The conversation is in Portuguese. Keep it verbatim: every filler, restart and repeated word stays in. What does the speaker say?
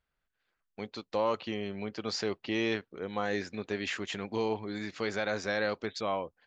Muito toque, muito não sei o quê, mas não teve chute no gol e foi zero a zero. Aí o pessoal.